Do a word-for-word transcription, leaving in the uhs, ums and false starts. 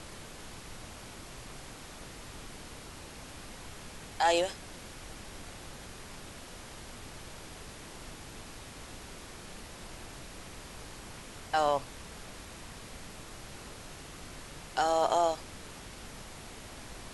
ايوه اه اه اه